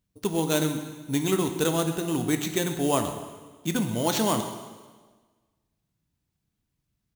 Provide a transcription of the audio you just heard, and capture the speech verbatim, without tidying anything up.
ഒത്തുപോകാനും നിങ്ങളുടെ ഉത്തരവാദിത്തങ്ങൾ ഉപേക്ഷിക്കാനും പോവാണ്. ഇത് മോശമാണ്.